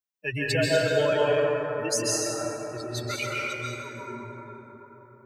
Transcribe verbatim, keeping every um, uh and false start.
The eternal void, this is his expression.